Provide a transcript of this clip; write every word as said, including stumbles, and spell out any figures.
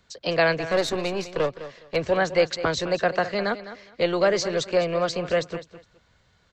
en garantizar el suministro en zonas de expansión de Cartagena, en lugares en los que hay nuevas infraestructuras